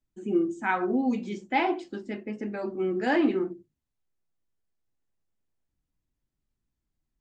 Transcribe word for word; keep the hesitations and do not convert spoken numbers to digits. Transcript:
assim, saúde, estético? Você percebeu algum ganho?